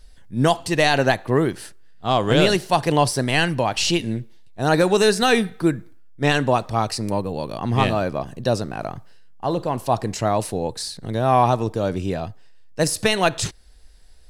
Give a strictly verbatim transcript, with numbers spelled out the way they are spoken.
knocked it out of that groove. Oh, really? I nearly fucking lost the mountain bike shitting. And then I go, well, there's no good mountain bike parks in Wagga Wagga. I'm hungover. Yeah. It doesn't matter. I look on fucking Trail Forks. I go, oh, I'll have a look over here. They've spent like